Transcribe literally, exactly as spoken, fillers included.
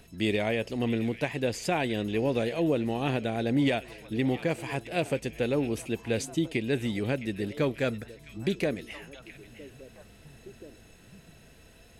برعاية الأمم المتحدة سعيا لوضع أول معاهدة عالمية لمكافحة آفة التلوث البلاستيكي الذي يهدد الكوكب بكامله.